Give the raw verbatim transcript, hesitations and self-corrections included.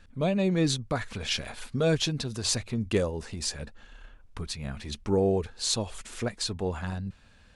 "My name is Baklashev, merchant of the Second Guild," he said, putting out his broad, soft, flexible hand.